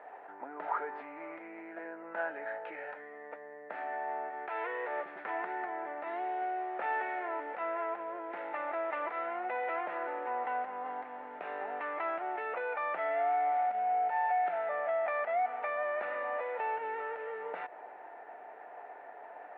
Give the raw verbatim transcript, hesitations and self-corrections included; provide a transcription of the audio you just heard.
Мы уходили налегке.